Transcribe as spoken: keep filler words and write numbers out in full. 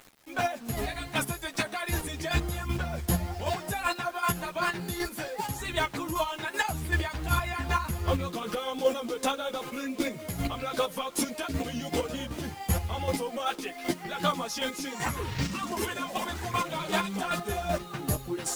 I'm like a diamond, I'm better than a bling bling. I'm like a vaccine, take me, you go need me. I'm automatic, like a machine thing.